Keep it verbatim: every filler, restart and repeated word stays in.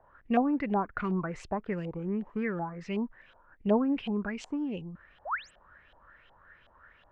Knowing did not come by speculating, theorizing. Knowing came by seeing.